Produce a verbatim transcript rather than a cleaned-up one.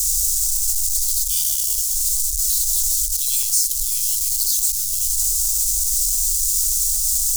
Yeah. Let me guess, I don't really got angry because it's too far away.